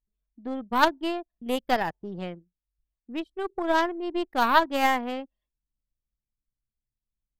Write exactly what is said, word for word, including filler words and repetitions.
दुर्भाग्य लेकर आती है। विष्णु पुराण में भी कहा गया है